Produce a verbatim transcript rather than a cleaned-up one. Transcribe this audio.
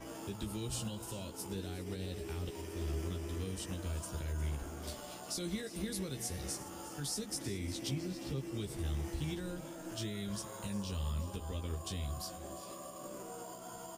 the devotional thoughts that I read out of uh, one of the devotional guides that I read. So here, here's what it says. For six days, Jesus took with him Peter, James, and John, the brother of James.